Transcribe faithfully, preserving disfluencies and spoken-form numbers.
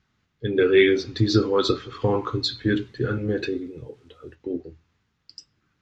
In der Regel sind diese Häuser für Frauen konzipiert, die einen mehrtägigen Aufenthalt buchen.